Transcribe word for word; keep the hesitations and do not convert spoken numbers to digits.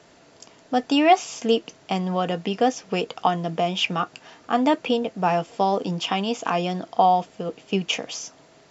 materials slipped and were the biggest weight on the benchmark underpinned by a fall in Chinese iron ore futures